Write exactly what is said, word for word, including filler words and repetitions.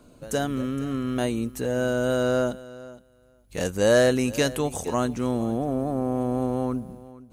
ميتا كذلك تخرجون.